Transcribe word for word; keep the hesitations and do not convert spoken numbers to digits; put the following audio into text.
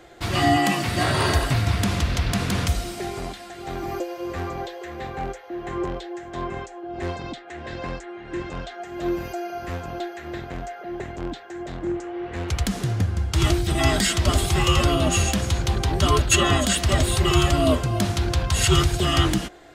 Noches de frío, sienten